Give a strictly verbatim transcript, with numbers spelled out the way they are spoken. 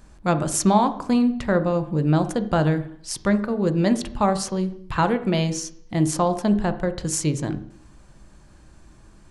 Rub a small, clean turbot with melted butter, sprinkle with minced parsley, powdered mace, and salt and pepper to season.